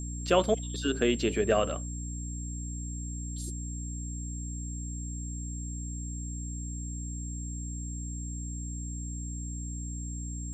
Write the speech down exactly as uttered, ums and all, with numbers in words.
交通也是可以解决掉的。